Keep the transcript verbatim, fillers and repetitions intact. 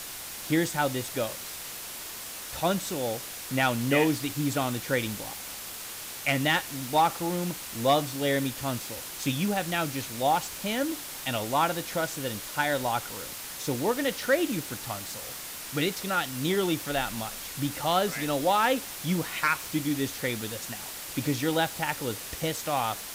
Here's how this goes. Tunsil now knows that he's on the trading block. And that locker room loves Laremy Tunsil. So you have now just lost him and a lot of the trust of that entire locker room. So we're going to trade you for Tunsil, but it's not nearly for that much. Because, you know why? You have to do this trade with us now. Because your left tackle is pissed off